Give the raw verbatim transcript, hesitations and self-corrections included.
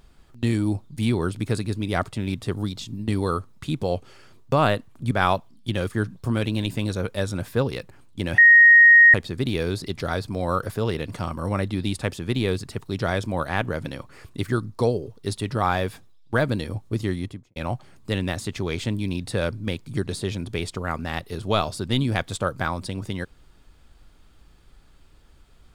new viewers because it gives me the opportunity to reach newer people. But you about, you know, if you're promoting anything as a, as an affiliate, you know, types of videos, it drives more affiliate income. Or when I do these types of videos, it typically drives more ad revenue. If your goal is to drive revenue with your YouTube channel, then in that situation, you need to make your decisions based around that as well. So then you have to start balancing within your